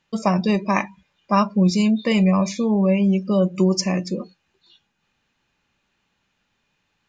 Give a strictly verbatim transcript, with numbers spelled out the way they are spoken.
反对派把普京被描述为一个独裁者。